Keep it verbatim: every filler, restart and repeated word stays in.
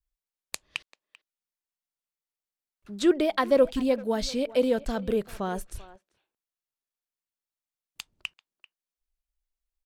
Jude atherũkirie ngwacĩ ĩrĩo ta breakfast.